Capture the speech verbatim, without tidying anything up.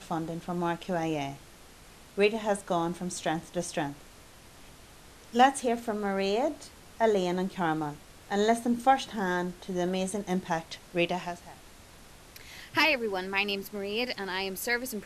funding from R Q I A. Rita has gone from strength to strength. Let's hear from Mairead, Elaine and Carmel and listen firsthand to the amazing impact Rita has had. Hi everyone, my name's Mairead and I am Service and